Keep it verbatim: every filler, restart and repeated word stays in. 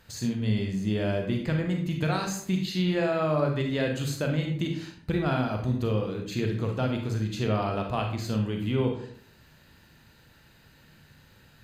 Sui mesi, eh, dei cambiamenti drastici, eh, degli aggiustamenti. Prima appunto ci ricordavi cosa diceva la Parkinson Review.